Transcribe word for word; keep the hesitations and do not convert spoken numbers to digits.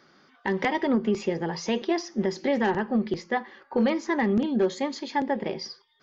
Encara que notícies de les séquies després de la Reconquista comencen en mil dos-cents seixanta-tres.